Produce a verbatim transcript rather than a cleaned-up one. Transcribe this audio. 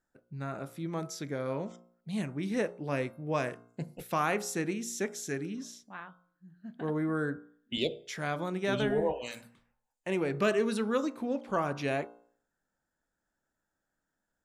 not a few months ago. Man, we hit like what, five cities, six cities? Wow. Where we were yep. traveling together. Anyway, but it was a really cool project.